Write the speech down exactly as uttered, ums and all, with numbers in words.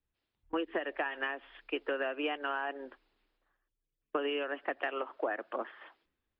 muy cercanas que todavía no han podido rescatar los cuerpos.